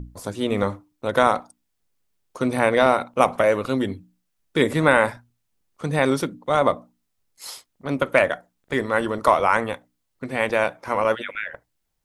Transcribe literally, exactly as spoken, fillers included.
สักที่หนึ่งเนาะแล้วก็คุณแทนก็หลับไปบนเครื่องบินตื่นขึ้นมาคุณแทนรู้สึกว่าแบบมันแปลกๆอ่ะตื่นมาอยู่บนเกาะล้างเนี่ยคุณแทนจะทำอะไรไม่ได้มากอะ